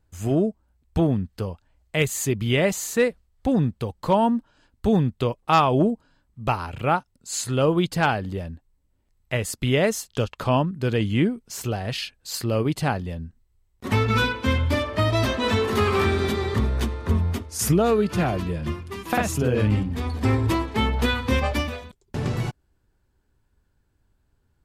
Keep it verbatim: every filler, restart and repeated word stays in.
w punto s b s punto com punto a u barra slow Italian sbs.com.au slash slow Italian. Slow Italian Fast Learning.